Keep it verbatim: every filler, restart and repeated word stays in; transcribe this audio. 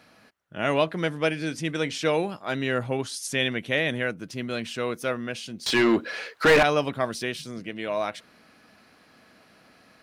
All right, welcome everybody to the Team Building Show. I'm your host, Sandy McKay, and here at the Team Building Show, it's our mission to create high-level conversations and give you all action